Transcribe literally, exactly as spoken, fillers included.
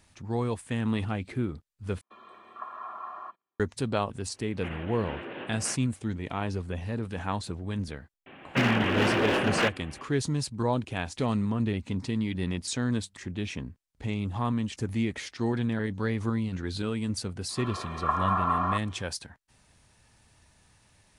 Royal Family Haiku, the script about the state of the world, as seen through the eyes of the head of the House of Windsor. Queen Elizabeth the Second's Christmas broadcast on Monday continued in its earnest tradition, paying homage to the extraordinary bravery and resilience of the citizens of London and Manchester.